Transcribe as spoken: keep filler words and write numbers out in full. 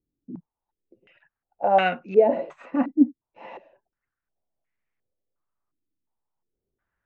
Uh, yes.